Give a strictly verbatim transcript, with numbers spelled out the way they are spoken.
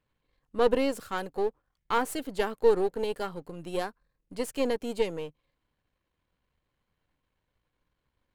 مبریز خان کو آصف جاہ کو روکنے کا حکم دیا جس کے نتیجے میں